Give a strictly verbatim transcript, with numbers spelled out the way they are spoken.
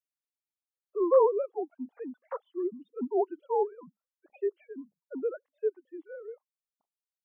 The lower level contains classrooms, an auditorium, a kitchen, and an activities area.